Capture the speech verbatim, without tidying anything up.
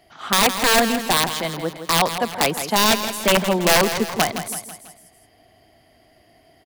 High quality fashion without the price tag. Say hello to Quince.